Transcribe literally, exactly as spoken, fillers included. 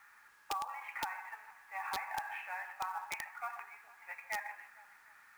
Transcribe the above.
Baulichkeiten der Heilanstalt waren extra für diesen Zweck hergerichtet.